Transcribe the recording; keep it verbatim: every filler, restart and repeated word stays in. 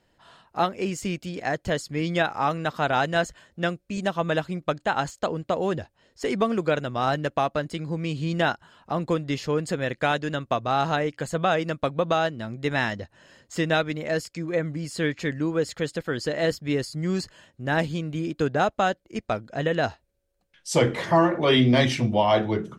Ang A C T at Tasmania ang nakaranas ng pinakamalaking pagtaas taon-taon. Sa ibang lugar naman, napapansing humihina ang kondisyon sa merkado ng pabahay kasabay ng pagbaba ng demand. Sinabi ni S Q M researcher Louis Christopher sa S B S News na hindi ito dapat ipag-alala. So currently nationwide we've